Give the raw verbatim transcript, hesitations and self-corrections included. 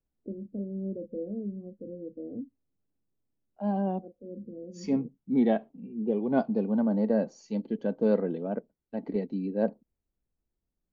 ¿Te gusta algún europeo, algún autor europeo? Ah, Aparte del que me habías dicho. siem- mira, de alguna, de alguna manera siempre trato de relevar la creatividad